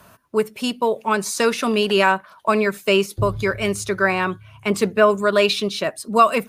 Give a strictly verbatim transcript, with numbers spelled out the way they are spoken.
with people on social media, on your Facebook, your Instagram, and to build relationships. Well, if